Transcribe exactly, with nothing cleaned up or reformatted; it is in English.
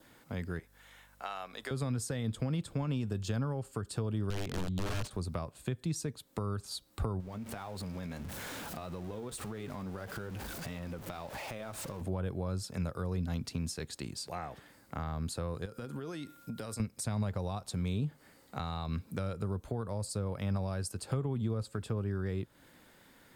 I agree. Um, it goes on to say in twenty twenty, the general fertility rate in the U S was about fifty-six births per one thousand women, uh, the lowest rate on record and about half of what it was in the early nineteen sixties. Wow. Um, so it, that really doesn't sound like a lot to me. Um, the, the report also analyzed the total U S fertility rate